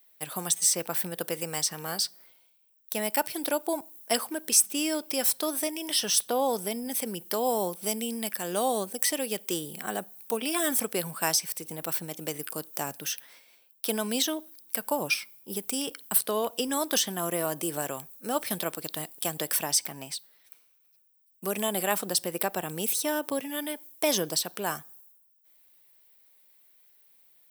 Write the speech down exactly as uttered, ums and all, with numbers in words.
ερχόμαστε σε επαφή με το παιδί μέσα μας και με κάποιον τρόπο έχουμε πιστεί ότι αυτό δεν είναι σωστό, δεν είναι θεμιτό, δεν είναι καλό, δεν ξέρω γιατί, αλλά πολλοί άνθρωποι έχουν χάσει αυτή την επαφή με την παιδικότητά τους και νομίζω κακώς, γιατί αυτό είναι όντως ένα ωραίο αντίβαρο, με όποιον τρόπο και, το, και αν το εκφράσει κανείς. Μπορεί να είναι γράφοντας παιδικά παραμύθια, μπορεί να είναι παίζοντας απλά.